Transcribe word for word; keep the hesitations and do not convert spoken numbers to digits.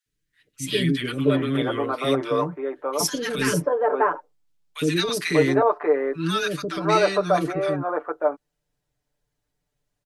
Sí, integrando una nueva ideología y todo. Y todo. Eso es verdad. Eso es verdad. Pues, pues digamos que, pues digamos que no le fue tan bien, no le fue tan bien.